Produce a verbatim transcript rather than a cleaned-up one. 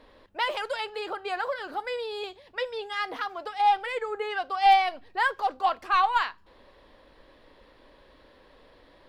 แม่เห็นตัวเองดีคนเดียวแล้วคนอื่นเขาไม่มีไม่มีงานทำเหมือนตัวเองไม่ได้ดูดีแบบตัวเองแล้วกดกดเขาอ่ะ